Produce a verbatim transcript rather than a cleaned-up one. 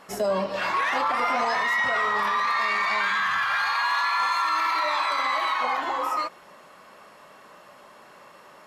So, thank you for coming out and supporting me. And, um, I'll see you throughout the night when I'm hosting.